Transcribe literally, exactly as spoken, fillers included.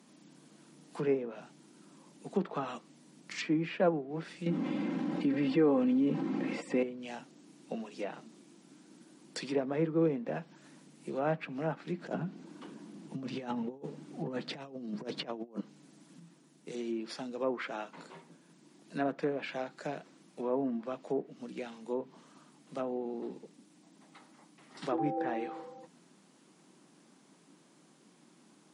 kureba uko twacisha bugufi ibyonnyi bisenya umuryango. Tugira amahirwe wenda iwacu muri Afurika umuryango uracyawumva uracyawubona, eh usanga bawushaka n'abatoya bashaka uba wumva ko umuryango bawo bawitayeho.